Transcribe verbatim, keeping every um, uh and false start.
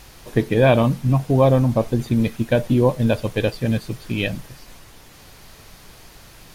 Los que quedaron no jugaron un papel significativo en las operaciones subsiguientes.